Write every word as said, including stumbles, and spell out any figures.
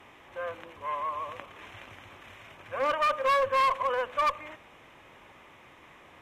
Terva